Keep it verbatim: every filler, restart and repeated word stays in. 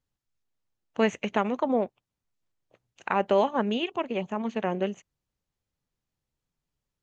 Pues estamos como a todos a mil porque ya estamos cerrando el